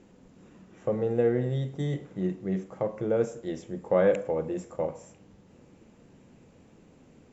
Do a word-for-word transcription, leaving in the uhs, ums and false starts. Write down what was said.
familiarity with calculus is required for this course